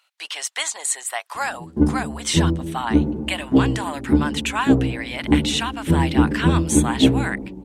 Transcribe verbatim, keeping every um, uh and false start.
Because businesses that grow, grow with Shopify. Get a one dollar per month trial period at shopify.com slash work.